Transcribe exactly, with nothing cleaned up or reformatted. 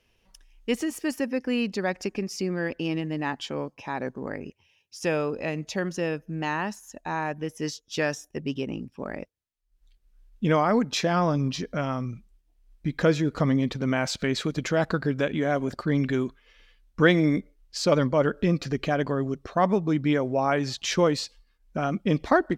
This is specifically direct to consumer and in the natural category. So in terms of mass, uh, this is just the beginning for it. You know, I would challenge, um, because you're coming into the mass space with the track record that you have with Green Goo, bringing Southern Butter into the category would probably be a wise choice, um, in part